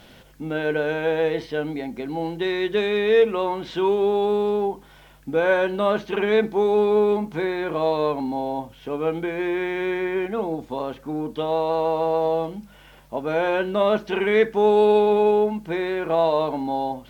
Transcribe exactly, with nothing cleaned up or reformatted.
merecen bien que el mundo de l'onceau, bel nostre pom per armo, så ben ben o fascutan. A bel nostre pom per armo,